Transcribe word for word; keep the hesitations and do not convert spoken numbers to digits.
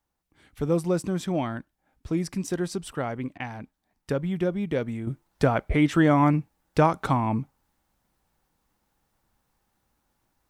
For those listeners who aren't, please consider subscribing at www.patreon.com